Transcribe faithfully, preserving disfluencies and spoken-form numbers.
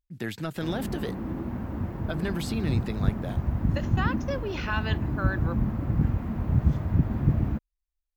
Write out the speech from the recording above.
there's nothing left of it. I've never seen anything like that. The fact that we haven't heard